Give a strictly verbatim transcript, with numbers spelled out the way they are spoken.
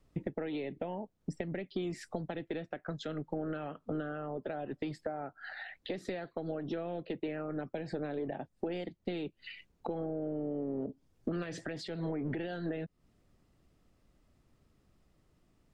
este proyecto. Siempre quise compartir esta canción con una, una otra artista que sea como yo, que tenga una personalidad fuerte, con una expresión muy grande.